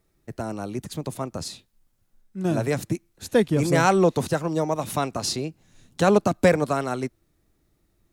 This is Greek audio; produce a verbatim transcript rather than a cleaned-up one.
τα analytics με το fantasy. Ναι. Δηλαδή αυτή Στέκει είναι αυτό. Άλλο το φτιάχνω μια ομάδα fantasy και άλλο τα παίρνω τα analytics.